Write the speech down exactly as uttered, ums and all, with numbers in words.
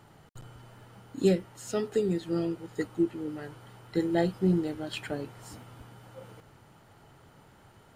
Yet something is wrong with a good woman: the lightning never strikes.